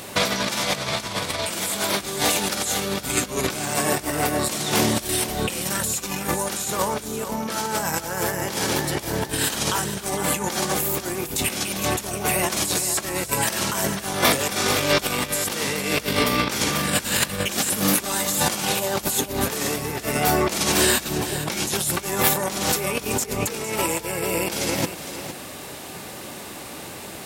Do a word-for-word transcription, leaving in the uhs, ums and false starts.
Day to day.